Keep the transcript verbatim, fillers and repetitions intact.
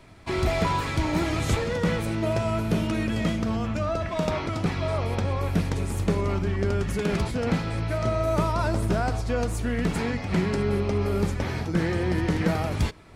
Just ridiculous.